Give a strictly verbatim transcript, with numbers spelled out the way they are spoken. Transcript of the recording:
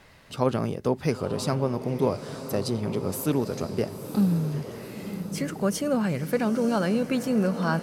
调整也都配合着相关的工作在进行这个思路的转变。嗯，其实国青的话也是非常重要的，因为毕竟的话